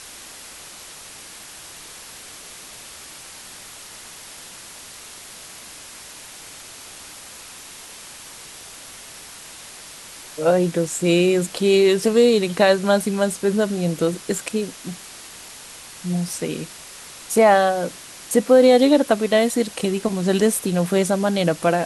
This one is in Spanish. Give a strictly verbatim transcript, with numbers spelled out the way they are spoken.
Ay, no sé, es que se me vienen cada vez más y más pensamientos. Es que, no sé. O sea, se podría llegar también a decir que, digamos, el destino fue de esa manera para